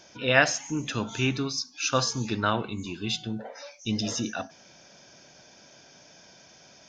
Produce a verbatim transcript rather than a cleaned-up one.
Die ersten Torpedos schossen genau in die Richtung, in die sie abfuhren.